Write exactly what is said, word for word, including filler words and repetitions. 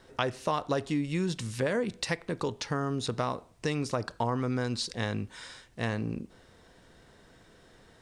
I thought, like, you used very technical terms about things like armaments and and